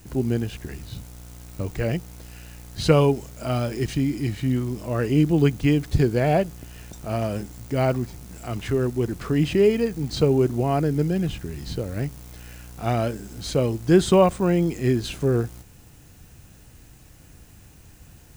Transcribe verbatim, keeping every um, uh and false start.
Ministries. Okay, so uh, if you if you are able to give to that, uh, God, I'm sure, would appreciate it, and so would Juan in the ministries. All right. Uh, so this offering is for